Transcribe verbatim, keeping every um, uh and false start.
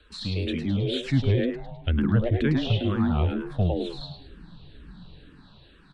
seem to you stupid, and the reputation I have false.